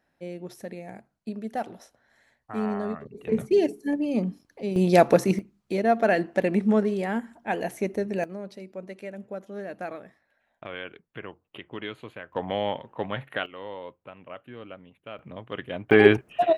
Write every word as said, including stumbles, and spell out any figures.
Me gustaría invitarlos. Y mi novio Ah, dice, entiendo. sí, está bien. Y ya, pues, y, y era para el, para el mismo día, a las siete de la noche, y ponte que eran cuatro de la tarde. A ver, pero qué curioso, o sea, cómo, cómo escaló tan rápido la amistad, ¿no? Porque antes,